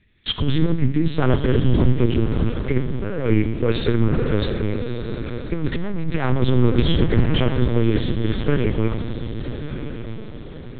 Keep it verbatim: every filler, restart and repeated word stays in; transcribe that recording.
esclusivamente in sala per il quinto giorno, che poi può essere molto trasferito. E ultimamente Amazon, visto che non c'è per voi essere spreco,